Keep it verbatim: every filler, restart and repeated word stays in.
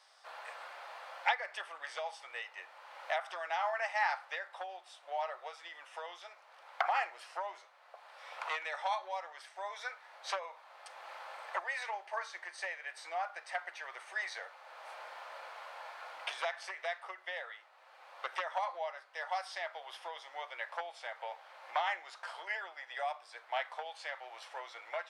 I got different results than they did. After an hour and a half, their cold water wasn't even frozen. Mine was frozen. And their hot water was frozen. So a reasonable person could say that it's not the temperature of the freezer, because that, that could vary. But their hot water, their hot sample was frozen more than their cold sample. Mine was clearly the opposite. My cold sample was frozen much